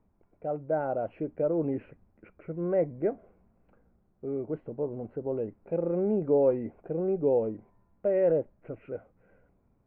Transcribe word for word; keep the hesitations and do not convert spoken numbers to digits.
Caldara, Ceccaronis, Schnegg, uh, questo proprio non si può leggere, Crnigoi, Crnigoi, Perez,